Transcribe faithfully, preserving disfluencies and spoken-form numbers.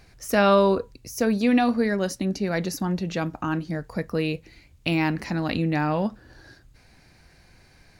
So, so you know who you're listening to. I just wanted to jump on here quickly and kind of let you know.